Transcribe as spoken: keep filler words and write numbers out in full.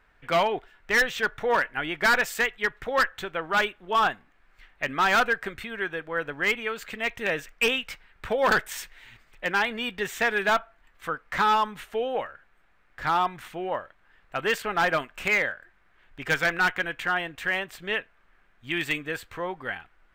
Go. There's your port. Now you got to set your port to the right one. And my other computer that where the radio is connected has eight ports. And I need to set it up for COM four. COM four. Now this one I don't care, because I'm not going to try and transmit using this program.